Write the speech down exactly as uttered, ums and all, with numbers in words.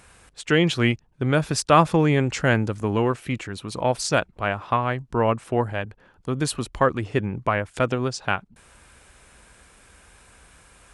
Strangely, the Mephistophelian trend of the lower features was offset by a high, broad forehead, though this was partly hidden by a featherless hat.